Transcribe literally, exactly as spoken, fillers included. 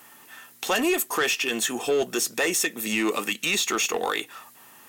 Plenty of Christians who hold this basic view of the Easter story